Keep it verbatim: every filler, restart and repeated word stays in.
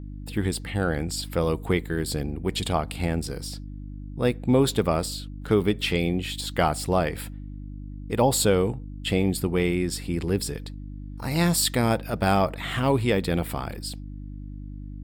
through his parents, fellow Quakers in Wichita, Kansas. Like most of us, COVID changed Scott's life. It also changed the ways he lives it. I asked Scott about how he identifies.